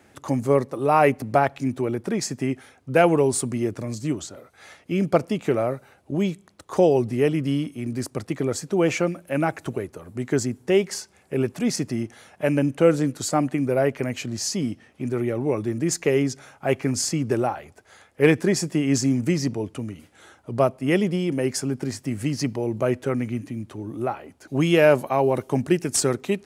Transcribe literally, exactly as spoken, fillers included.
convert light back into electricity, that would also be a transducer. In particular, we call the L E D in this particular situation an actuator, because it takes electricity and then turns into something that I can actually see in the real world. In this case, I can see the light. Electricity is invisible to me, but the L E D makes electricity visible by turning it into light. We have our completed circuit